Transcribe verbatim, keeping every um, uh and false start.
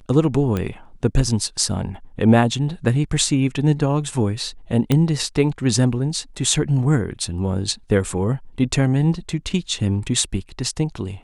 A little boy, the peasant's son, imagined that he perceived in the dog's voice an indistinct resemblance to certain words and was, therefore, determined to teach him to speak distinctly.